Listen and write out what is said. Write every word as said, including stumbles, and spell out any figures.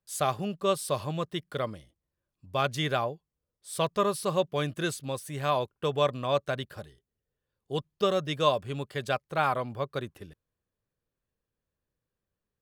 ଶାହୁଙ୍କ ସହମତି କ୍ରମେ, ବାଜି ରାଓ ସତର ଶହ ପଇଁତିରିଶ ମସିହା ଅକ୍ଟୋବର ନଅ ତାରିଖରେ ଉତ୍ତର ଦିଗ ଅଭିମୁଖେ ଯାତ୍ରା ଆରମ୍ଭ କରିଥିଲେ ।